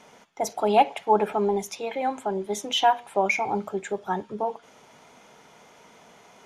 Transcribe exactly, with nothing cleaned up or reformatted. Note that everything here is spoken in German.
Das Projekt wurde vom Ministerium von Wissenschaft, Forschung und Kultur Brandenburg